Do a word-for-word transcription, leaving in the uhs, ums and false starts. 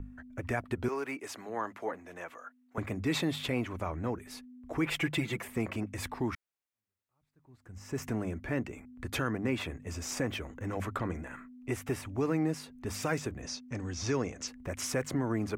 Adaptability is more important than ever. When conditions change without notice, quick strategic thinking is crucial. With obstacles consistently impending, determination is essential in overcoming them. It's this willingness, decisiveness, and resilience that sets Marines apart.